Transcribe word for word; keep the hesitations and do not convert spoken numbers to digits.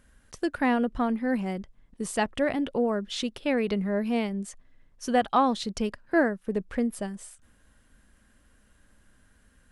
to the crown upon her head, the scepter and orb she carried in her hands, so that all should take her for the princess.